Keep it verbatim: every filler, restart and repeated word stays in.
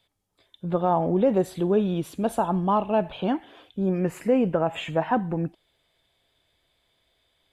Dɣa ula d aselway yisem-as Ɛemmar Rabḥi, yemmeslay-d ɣef ccbaḥa n umkan.